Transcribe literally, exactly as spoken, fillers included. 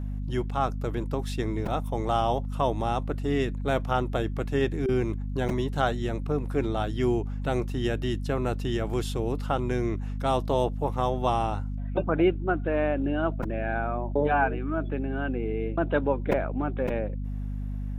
อยู่ภาคตะวันตกเฉียงเหนือของลาวเข้ามาประเทศและผ่านไปประเทศอื่นยังมีท่าเอียงเพิ่มขึ้นหลายอยู่ดังที่อดีตเจ้าหน้าที่อาวุโสท่านหนึ่งกล่าวต่อพวกเฮาว่าผลิตมาแต่เนื้อพุ่นแล้วยานี่มาแต่เนื้อนี่มาแต่บ่อแก้วมาแต่